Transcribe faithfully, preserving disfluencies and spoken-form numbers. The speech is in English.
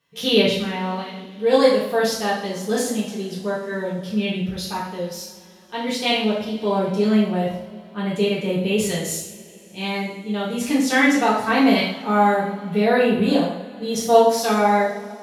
Key, Ishmael. And really, the first step is listening to these worker and community perspectives, understanding what people are dealing with on a day-to-day basis. And, you know, these concerns about climate are very real. These folks are